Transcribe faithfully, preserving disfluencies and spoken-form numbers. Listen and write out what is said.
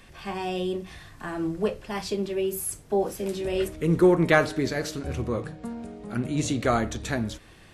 pain, um, whiplash injuries, sports injuries. In Gordon Gadsby's excellent little book, An Easy Guide to Tennis,